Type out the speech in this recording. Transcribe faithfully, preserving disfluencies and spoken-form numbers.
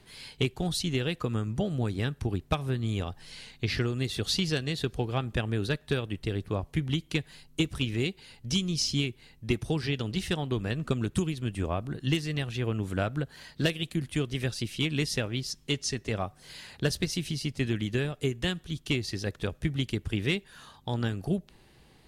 est considéré comme un bon moyen pour y parvenir. Échelonné sur six années, ce programme permet aux acteurs du territoire public et privé d'initier des projets dans différents domaines comme le tourisme durable, les énergies renouvelables, l'agriculture diversifiée, les services, et cetera. La spécificité de Leader est d'impliquer ces acteurs publics et privés en un groupe